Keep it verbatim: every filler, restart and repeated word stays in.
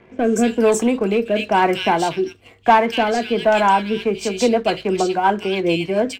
संघर्ष रोकने को लेकर कार्यशाला हुई। कार्यशाला के दौरान विशेषज्ञ ने पश्चिम बंगाल के रेंजर्स